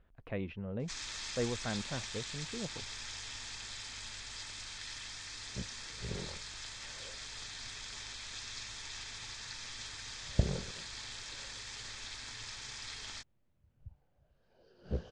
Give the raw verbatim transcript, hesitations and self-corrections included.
Occasionally, they were fantastic and cheerful.